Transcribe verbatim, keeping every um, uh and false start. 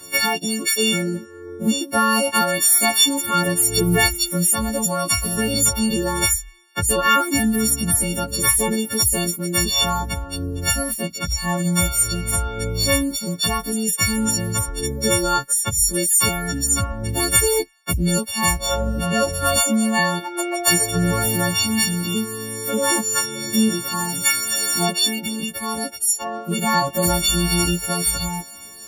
Tagging in. We buy our sexual products direct from some of the world's greatest beauty labs, so our members can save up to seventy percent when they shop. Perfect Italian lipsticks, gentle Japanese cleansers, deluxe Swiss serums. That's it. No catch, no pricing allowed. Just more luxury beauty, less beauty pie. Luxury beauty products without the luxury beauty price tag.